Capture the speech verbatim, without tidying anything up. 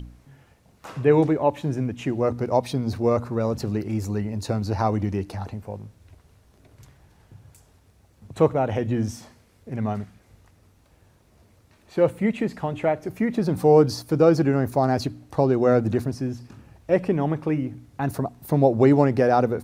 There will be options in the Qt work, but options work relatively easily in terms of how we do the accounting for them. We'll talk about hedges in a moment. So a futures contract, futures and forwards, for those that are doing finance, you're probably aware of the differences. Economically, and from, from what we want to get out of it